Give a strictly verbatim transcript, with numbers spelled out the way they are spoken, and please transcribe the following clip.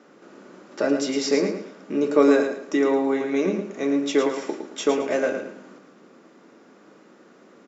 Tan Che Sang, Nicolette Teo Wei Min and Choe Fook Cheong Alan